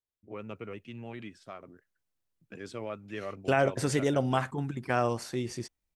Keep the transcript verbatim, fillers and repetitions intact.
Bueno, pero hay que inmovilizarle. Eso va a llevar mucho Claro, eso sería lo aprendizaje. más complicado, sí, sí, sí.